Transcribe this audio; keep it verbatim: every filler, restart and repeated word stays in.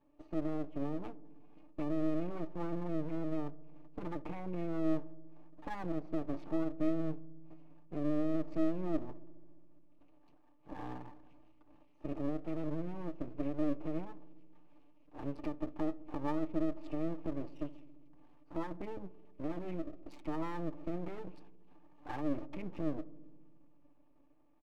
Spiritual, and then the fourth one we have sort of a cameo promise of the Scorpion, and then it's a you. Uh, take a look at it here, it's a deadly tail. Uh, he's got the proportionate strength of a scorpion, very strong fingers. Uh, he's pinching